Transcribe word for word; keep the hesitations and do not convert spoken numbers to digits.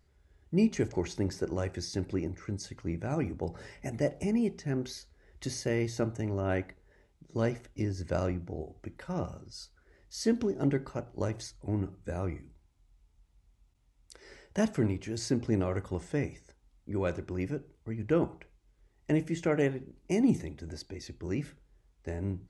Nietzsche, of course, thinks that life is simply intrinsically valuable, and that any attempts to say something like, life is valuable because, simply undercut life's own value. That, for Nietzsche, is simply an article of faith. You either believe it or you don't. And if you start adding anything to this basic belief, then